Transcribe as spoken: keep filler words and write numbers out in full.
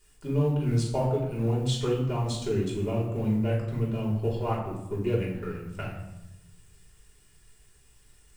the note in his pocket and went straight downstairs without going back to Madame Hochrakel, forgetting her, in fact.